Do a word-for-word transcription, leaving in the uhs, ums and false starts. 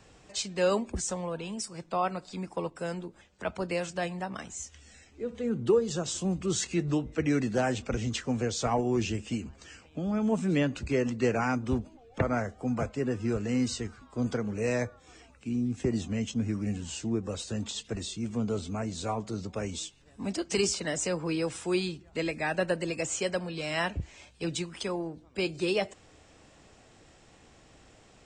Gratidão por São Lourenço, retorno aqui me colocando para poder ajudar ainda mais. Eu tenho dois assuntos que dou prioridade para a gente conversar hoje aqui. Um é um movimento que é liderado para combater a violência contra a mulher, que infelizmente no Rio Grande do Sul é bastante expressiva, uma das mais altas do país. Muito triste, né, seu Rui? Eu fui delegada da Delegacia da Mulher, eu digo que eu peguei a